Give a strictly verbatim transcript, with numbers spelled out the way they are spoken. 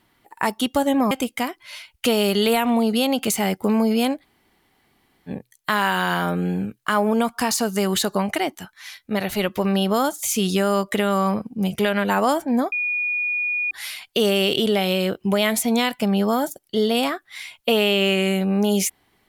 Aquí podemos ética que lean muy bien y que se adecúen muy bien A, a unos casos de uso concreto. Me refiero, pues mi voz, si yo creo, me clono la voz, ¿no? Eh, y le voy a enseñar que mi voz lea eh, mis